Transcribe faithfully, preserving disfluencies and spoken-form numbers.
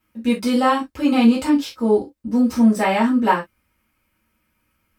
बिब्दिला फैनायनि थांखिखौ बुंफ्रुं जाया होमब्ला.